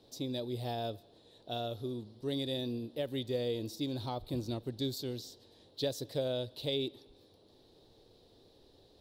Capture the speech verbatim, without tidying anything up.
team that we have uh, who bring it in every day, and Stephen Hopkins and our producers, Jessica, Kate,